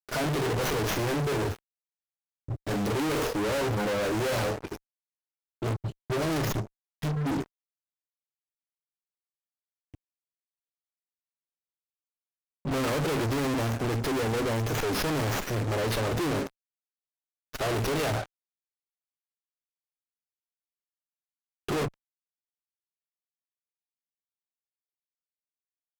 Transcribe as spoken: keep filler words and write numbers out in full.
antes que fuese presidente, en ríos, ciudades, una barbaridad. Bueno, otro que tiene una, una historia loca en esta selección es, es Maravilla Martínez. ¿Sabes la historia?